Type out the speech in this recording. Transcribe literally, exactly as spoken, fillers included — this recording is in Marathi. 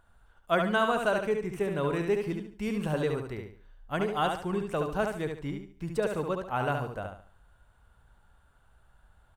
अडनावासारखे तिचे नवरेदेखील तीन झाले होते आणि आज कुणी चौथाच व्यक्ती तिच्यासोबत आला होता.